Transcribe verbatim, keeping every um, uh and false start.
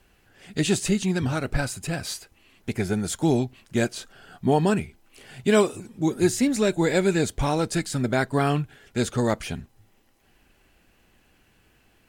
It's just teaching them how to pass the test, because then the school gets more money. You know, it seems like wherever there's politics in the background, there's corruption.